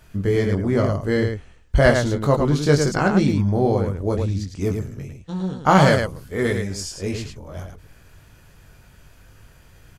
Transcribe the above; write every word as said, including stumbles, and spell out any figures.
bed, and we are a very passionate couple. It's just that I need more than what he's giving me. Mm-hmm. I have a very insatiable appetite.